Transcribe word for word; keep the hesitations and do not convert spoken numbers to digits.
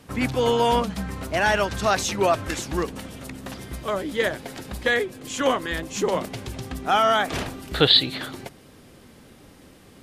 People alone, and I don't toss you off this roof. All right, yeah. Okay? Sure, man, sure. All right. Pussy.